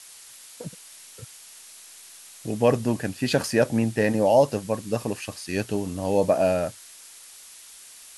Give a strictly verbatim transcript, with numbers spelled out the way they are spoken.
وبرضه كان في شخصيات مين تاني، وعاطف برضه دخلوا في شخصيته ان هو بقى